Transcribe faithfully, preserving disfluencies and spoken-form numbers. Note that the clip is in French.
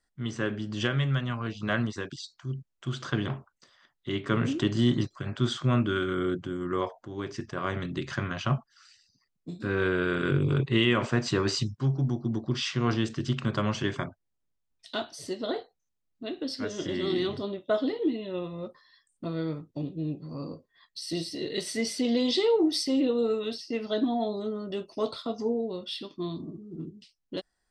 mais ils s'habillent jamais de manière originale, mais ils s'habillent tous, tous très bien. Et comme je Mhm. t'ai dit, ils prennent tous soin de, de leur peau, et cetera. Ils mettent des crèmes, machin. Mhm. Euh, et en fait, il y a aussi beaucoup, beaucoup, beaucoup de chirurgie esthétique, notamment chez les femmes. Ah, c'est vrai? Oui, parce que Ouais, j'en ai c'est... entendu parler, mais euh, euh, bon, euh, c'est c'est- c'est- c'est léger ou c'est euh, c'est vraiment euh, de gros travaux euh, sur un...